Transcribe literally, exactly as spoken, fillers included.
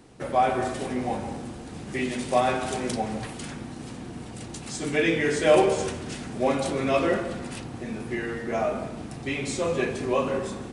five, verse twenty-one. Ephesians five, twenty-one. Submitting yourselves one to another in the fear of God, being subject to others